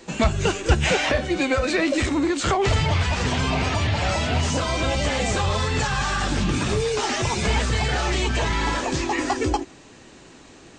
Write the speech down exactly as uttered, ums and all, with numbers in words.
Maar heb je er wel eens eentje geprobeerd schoon?